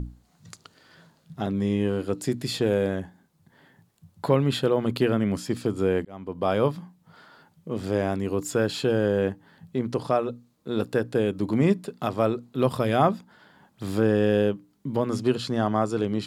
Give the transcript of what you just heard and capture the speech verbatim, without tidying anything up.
אני רציתי שכל מי שלא מכיר, אני מוסיף את זה גם בביוב, ואני רוצה שאם תוכל לתת דוגמית, אבל לא חייב, ובוא נסביר שנייה מה זה למי